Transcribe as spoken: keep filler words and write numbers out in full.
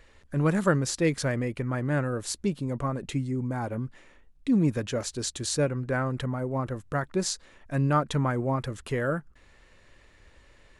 and whatever mistakes I make in my manner of speaking upon it to you, madam, do me the justice to set 'em down to my want of practice, and not to my want of care.